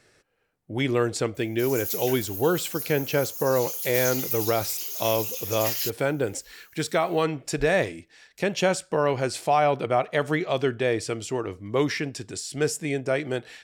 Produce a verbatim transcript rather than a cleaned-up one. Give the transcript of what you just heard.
We learn something new, and it's always worse for Ken Chesebro and the rest of the defendants. We just got one today. Ken Chesebro has filed about every other day some sort of motion to dismiss the indictment.